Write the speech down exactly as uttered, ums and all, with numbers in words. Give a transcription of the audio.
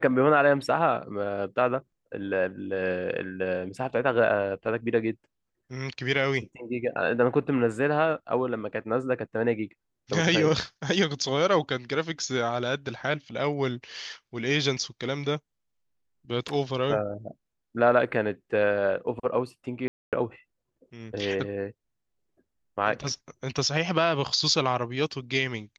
كان بيهون عليها مساحة ما- بتاع ده، ال- ال- ال- المساحة بتاعتها غ- بتاعتها كبيرة جدا. امم كبيره قوي. ستين جيجا ده انا كنت منزلها اول لما كانت نازلة كانت ثمانية جيجا، انت ايوه. متخيل؟ ايوه كنت صغيره، وكان جرافيكس على قد الحال في الاول، والايجنتس والكلام ده بقت اوفر قوي. ف- لا لا كانت اوفر اوي، ستين جيجا قوي. انت معاك. انت صحيح بقى بخصوص العربيات والجيمنج،